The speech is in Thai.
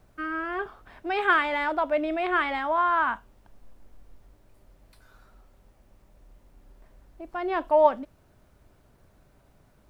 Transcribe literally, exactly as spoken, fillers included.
อ้าวไม่หายแล้วต่อไปนี้ไม่หายแล้วว่าพี่ปั้นอย่าโกรธ